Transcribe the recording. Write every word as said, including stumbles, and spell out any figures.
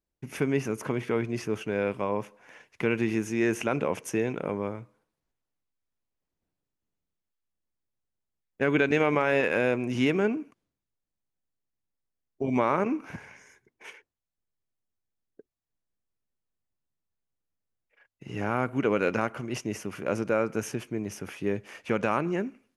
Für mich, sonst komme ich, glaube ich, nicht so schnell rauf. Ich könnte natürlich jetzt jedes Land aufzählen, aber. Ja gut, dann nehmen wir mal ähm, Jemen, Oman, ja, gut, aber da, da komme ich nicht so viel. Also da, das hilft mir nicht so viel. Jordanien?